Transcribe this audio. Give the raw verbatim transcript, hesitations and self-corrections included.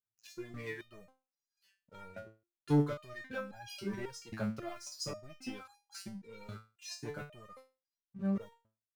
что имею в виду? То, который прям, знаешь, резкий контраст в событиях, в числе которых